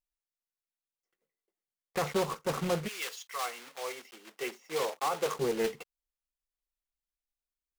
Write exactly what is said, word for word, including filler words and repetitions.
Gallwch ddychmygu y straen oedd hi deithio a dychwelyd